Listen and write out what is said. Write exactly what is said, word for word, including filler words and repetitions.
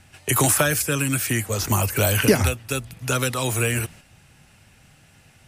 Ik kon vijf tellen in een vierkwartsmaat krijgen. Ja. En dat, dat, daar werd overheen.